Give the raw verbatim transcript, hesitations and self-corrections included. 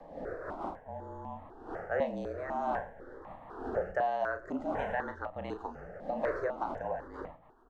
อ๋อแล้วอย่างนี้เนี่ยผมจะขึ้นเครื่องบินได้ไหมครับพอดีผมต้องไปเที่ยวต่างจังหวัด